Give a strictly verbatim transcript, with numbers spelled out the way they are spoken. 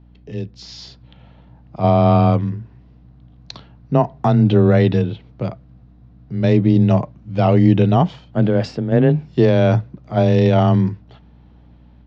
it's um, not underrated, but maybe not valued enough. Underestimated? Yeah. I um